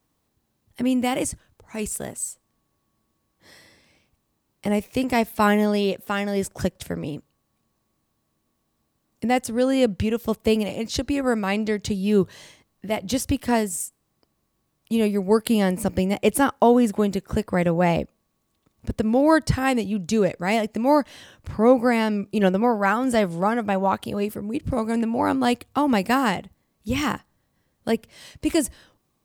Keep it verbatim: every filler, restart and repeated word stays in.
I mean, that is priceless. And I think I finally, it finally has clicked for me. And that's really a beautiful thing. And it should be a reminder to you that just because, you know, you're working on something, that it's not always going to click right away. But the more time that you do it, right? Like the more program, you know, the more rounds I've run of my walking away from weed program, the more I'm like, oh my God, yeah. Like, because